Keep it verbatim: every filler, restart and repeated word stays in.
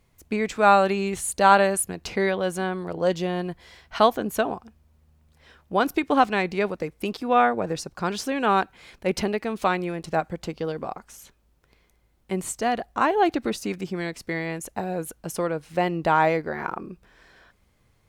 spirituality, status, materialism, religion, health, and so on. Once people have an idea of what they think you are, whether subconsciously or not, they tend to confine you into that particular box. Instead, I like to perceive the human experience as a sort of Venn diagram